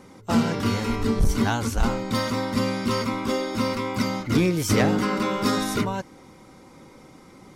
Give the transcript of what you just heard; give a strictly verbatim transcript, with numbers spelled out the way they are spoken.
а вернуть назад нельзя смотреть.